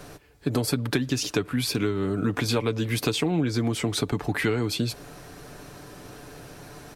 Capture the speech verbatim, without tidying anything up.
Et dans cette bouteille, qu'est-ce qui t'a plu ? C'est le, le plaisir de la dégustation ou les émotions que ça peut procurer aussi ?